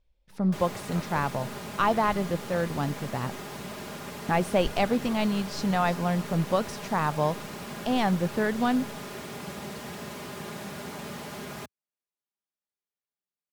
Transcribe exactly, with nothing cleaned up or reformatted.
from books and travel. I've added a third one to that. I say everything I need to know I've learned from books, travel, and the third one,